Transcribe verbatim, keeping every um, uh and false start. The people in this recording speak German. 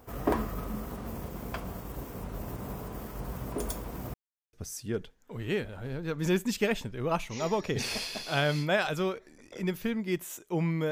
Passiert. Oh je, wir sind jetzt nicht gerechnet, Überraschung, aber okay. ähm, naja, also in dem Film geht es um